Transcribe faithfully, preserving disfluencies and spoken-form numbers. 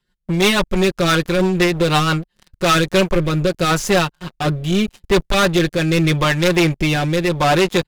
में अपने कार्यक्रम दे दुरान कार्यक्रम प्रबंधक आसेआ अग्गी ते भाजड़ा कन्नै निब्बड़ने दे इंतजामें दे बारे च